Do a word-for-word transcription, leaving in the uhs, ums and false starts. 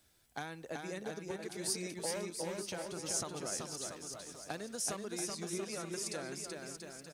And at the end of the book, if you see, all, all the chapters are summarized. And in the summaries, you really understand